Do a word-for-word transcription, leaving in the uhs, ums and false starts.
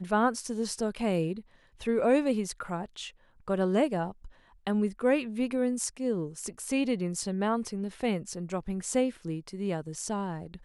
advanced to the stockade, threw over his crutch, got a leg up, and with great vigour and skill succeeded in surmounting the fence and dropping safely to the other side.